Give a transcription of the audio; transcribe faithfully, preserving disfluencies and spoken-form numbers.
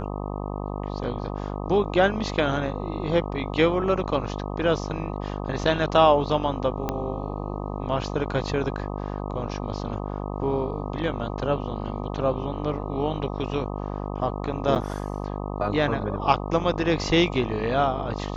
Güzel güzel. Bu gelmişken hani hep gavurları konuştuk. Biraz hani, hani senle ta o zaman da bu maçları kaçırdık konuşmasını. Bu biliyorum ben Trabzonluyum. Bu Trabzonlar U on dokuzu hakkında Of. Ben yani görmedim. aklıma direkt şey geliyor ya açıkçası.